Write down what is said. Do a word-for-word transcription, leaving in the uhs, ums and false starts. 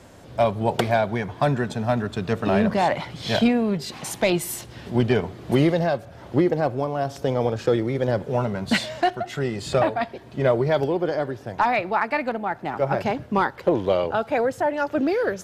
of what we have. We have hundreds and hundreds of different You've items. You've got a yeah. huge space. We do. We even have we even have one last thing I want to show you. We even have ornaments for trees. So, right. you know, we have a little bit of everything. All right. Well, I got to go to Mark now. Go ahead. Okay, Mark. Hello. Okay, we're starting off with mirrors.